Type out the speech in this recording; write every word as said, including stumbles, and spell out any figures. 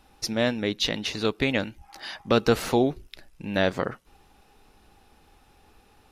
A wise man may change his opinion, but the fool never.